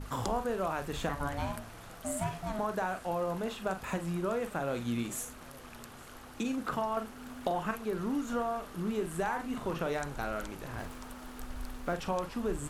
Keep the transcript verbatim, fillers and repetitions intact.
خواب راحت شبانه ذهن ما در آرامش و پذیرای فراگیری است. این کار آهنگ روز را روی ضربی خوشایند قرار می‌دهد و چارچوب